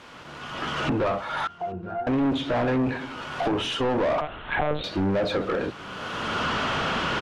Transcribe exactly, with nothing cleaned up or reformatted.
The Albanian spelling Kosova has lesser presence.